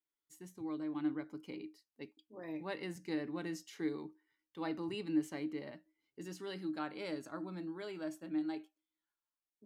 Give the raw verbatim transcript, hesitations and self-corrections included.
is this the world I want to replicate? Like, right. What is good? What is true? Do I believe in this idea? Is this really who God is? Are women really less than men? Like,